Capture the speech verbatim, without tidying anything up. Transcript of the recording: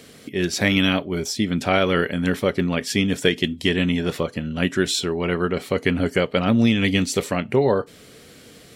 is hanging out with Steven Tyler, and they're fucking like seeing if they could get any of the fucking nitrous or whatever to fucking hook up. And I'm leaning against the front door,